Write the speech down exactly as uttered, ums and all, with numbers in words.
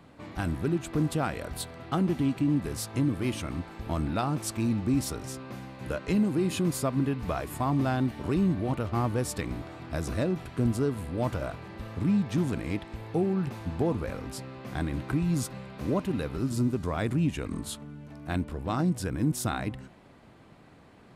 and village panchayats undertaking this innovation on large-scale basis. The innovation submitted by farmland rainwater harvesting has helped conserve water, rejuvenate old borewells and increase water levels in the dry regions, and provides an insight